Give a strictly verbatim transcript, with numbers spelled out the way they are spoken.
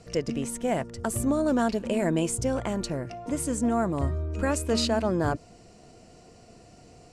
to be skipped, a small amount of air may still enter. This is normal. Press the shuttle knob